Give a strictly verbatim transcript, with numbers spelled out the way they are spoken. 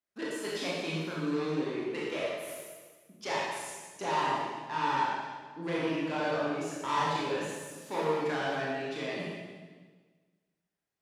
It's the check-in from Lulu that gets Jack's dad uh, ready to go on this arduous four-wheel drive only journey.